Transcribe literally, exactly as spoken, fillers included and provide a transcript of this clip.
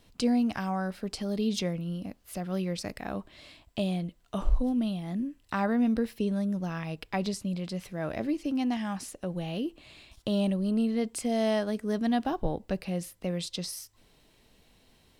during our fertility journey several years ago. And oh man, I remember feeling like I just needed to throw everything in the house away, and we needed to like live in a bubble because there was just